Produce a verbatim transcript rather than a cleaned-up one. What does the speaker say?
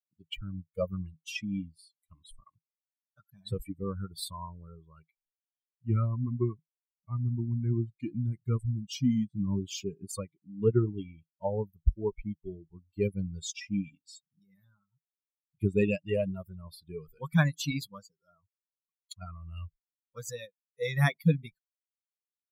the term government cheese comes from. Okay. So if you've ever heard a song where it was like, yeah, I remember I remember when they was getting that government cheese and all this shit, it's like literally all of the poor people were given this cheese. Yeah. Because they, they had nothing else to do with it. What kind of cheese was it, though? I don't know. Was it, it had, couldn't be